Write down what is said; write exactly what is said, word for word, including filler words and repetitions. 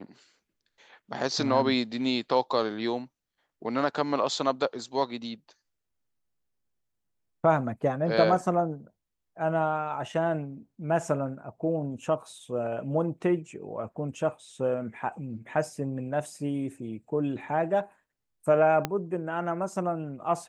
بحس ان هو تمام. بيديني طاقة لليوم، وان انا اكمل اصلا ابدأ اسبوع جديد. فاهمك. يعني انت آه، مثلا، انا عشان مثلا اكون شخص آه، منتج، واكون شخص آه، مح- محسن من نفسي في كل حاجة، فلا بد ان انا مثلا اصحى